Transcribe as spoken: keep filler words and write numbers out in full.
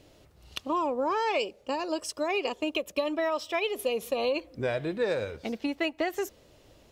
All right, that looks great. I think it's gun barrel straight, as they say. That it is. And if you think this is